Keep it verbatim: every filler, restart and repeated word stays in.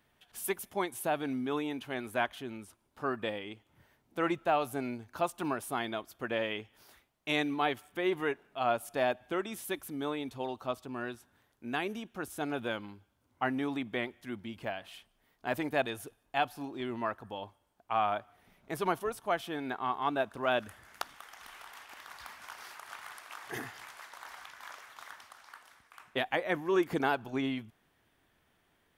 six point seven million transactions per day, thirty thousand customer signups per day, and my favorite uh, stat, thirty-six million total customers, ninety percent of them are newly banked through Bcash. And I think that is absolutely remarkable. Uh, and so my first question uh, on that thread yeah, I, I really could not believe